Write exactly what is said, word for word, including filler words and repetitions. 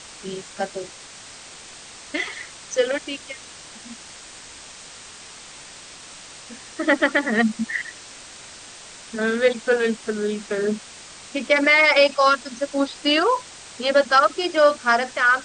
कि इसका तो चलो ठीक है। बिल्कुल बिल्कुल बिल्कुल। ठीक है, मैं एक और तुमसे पूछती हूँ। ये बताओ कि जो भारत में आम